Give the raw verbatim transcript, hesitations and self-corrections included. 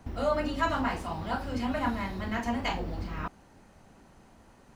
เออเมื่อกี้เข้ามาบ่ายสองแล้วคือฉันไปทำงานมันนัดฉันตั้งแต่หกโมงเช้า